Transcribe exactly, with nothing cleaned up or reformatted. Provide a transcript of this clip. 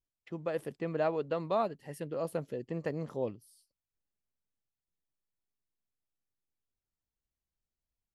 شوف بقى الفرقتين بيلعبوا قدام بعض، تحس ان دول اصلا فرقتين تانيين خالص.